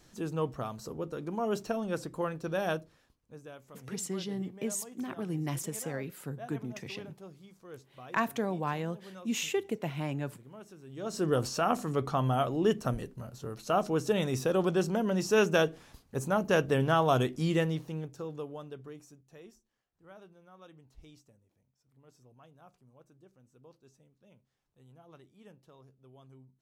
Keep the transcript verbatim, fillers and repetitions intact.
there's no problem. So what the Gemara is telling us, according to that, is that from precision is not really necessary for good nutrition. After a while, you should get the hang of. The Gemara says that Yosef Rav Safra v'kamar litam itmar. So Rav Safra was sitting and he said over this member, and he says that it's not that they're not allowed to eat anything until the one that breaks it tastes. Rather, they're not allowed to even taste anything. So the Gemara says, "What's the difference? They're both the same thing. That you're not allowed to eat until the one who